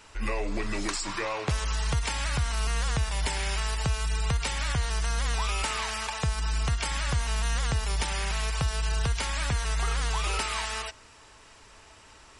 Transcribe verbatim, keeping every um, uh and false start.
Know when the whistle go.